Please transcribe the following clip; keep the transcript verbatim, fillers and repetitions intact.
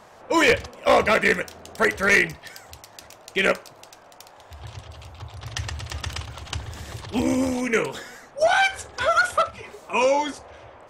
Oh yeah! Oh god damn it! Freight train! Get up! Ooh no! What? How the fuck? O's